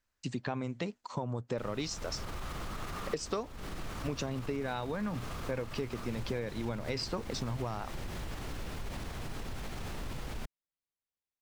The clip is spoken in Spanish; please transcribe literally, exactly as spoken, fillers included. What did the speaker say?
específicamente como terroristas. Esto, mucha gente dirá, bueno, pero ¿qué, qué tiene que ver? Y bueno, esto es una jugada